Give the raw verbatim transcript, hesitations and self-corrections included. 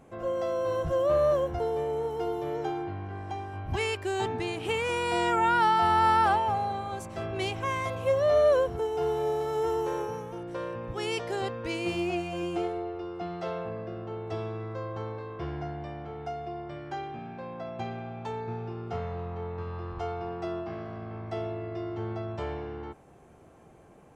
We could be heroes, me and you. We could be.